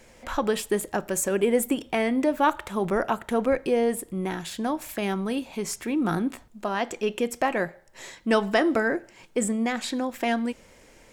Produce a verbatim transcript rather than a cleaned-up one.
publish this episode, it is the end of October. October is National Family History Month, but it gets better. November is National Family